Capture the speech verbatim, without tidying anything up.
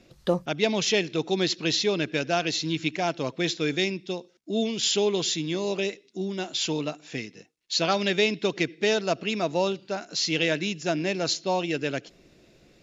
Abbiamo scelto come espressione per dare significato a questo evento un solo Signore, una sola fede. Sarà un evento che per la prima volta si realizza nella storia della Chiesa.